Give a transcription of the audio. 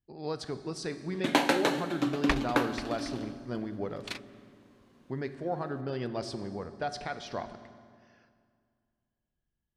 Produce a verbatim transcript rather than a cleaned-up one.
let's go, let's say we make four hundred million dollars less than we, than we would have. We make four hundred million dollars less than we would have. That's catastrophic.